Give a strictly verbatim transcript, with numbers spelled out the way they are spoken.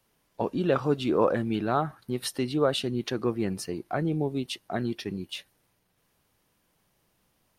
"O ile chodzi o Emila, nie wstydziła się niczego więcej, ani mówić, ani czynić."